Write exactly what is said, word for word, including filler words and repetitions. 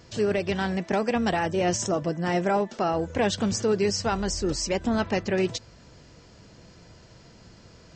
U regionalni program radija Slobodna Evropa. U praškom studiju s vama su Svjetlana Petrović